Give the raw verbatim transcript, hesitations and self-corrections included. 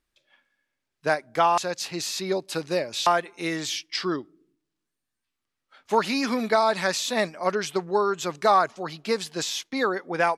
that God sets his seal to this: God is true. For he whom God has sent utters the words of God, for he gives the Spirit without